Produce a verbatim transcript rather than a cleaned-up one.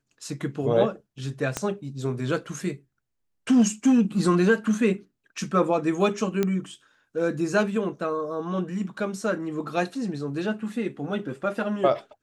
C'est que pour moi, Ouais. G T A cinq, ils ont déjà tout fait. Tous, tout, ils ont déjà tout fait. Tu peux avoir des voitures de luxe, euh, des avions, t'as un, un monde libre comme ça. Niveau graphisme, ils ont déjà tout fait. Pour moi, ils peuvent pas faire mieux.